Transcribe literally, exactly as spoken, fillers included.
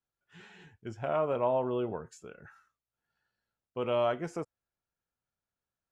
is how that all really works there. But uh, I guess that's